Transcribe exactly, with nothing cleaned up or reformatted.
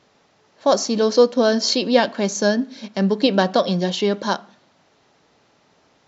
Fort Siloso Tours Shipyard Crescent and Bukit Batok Industrial Park